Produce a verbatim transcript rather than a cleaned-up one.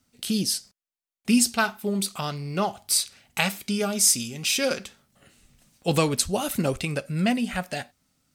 keys. These platforms are not F D I C insured, although it's worth noting that many have their